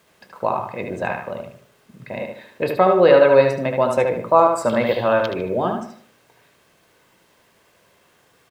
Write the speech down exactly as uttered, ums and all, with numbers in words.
clock exactly. Okay, there's probably other ways to make one second clock, so make it however you want.